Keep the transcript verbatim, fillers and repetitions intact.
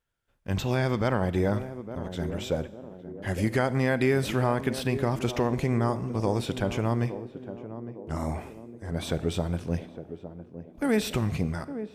Until I have a better idea, Alexandra said. Have you got any ideas for how I could sneak off to Storm King Mountain with all this attention on me? No, Anna said resignedly. Where is Storm King Mountain?